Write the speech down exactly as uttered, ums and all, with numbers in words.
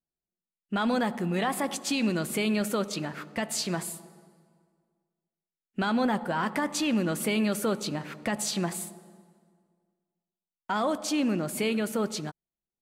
間もなく紫チームの制御装置が復活します。間もなく赤チームの制御装置が復活します。青チームの制御装置が